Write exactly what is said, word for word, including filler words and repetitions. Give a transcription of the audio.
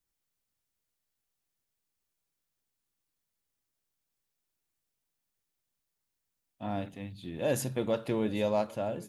Ah, entendi. É, você pegou a teoria lá atrás,